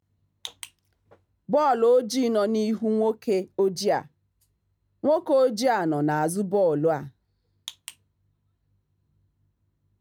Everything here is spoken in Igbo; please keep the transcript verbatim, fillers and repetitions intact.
bọọlụ ojii nọ n'ihu nwoke ojii a nwoke ojii a nọ n'azụ bọọlụ a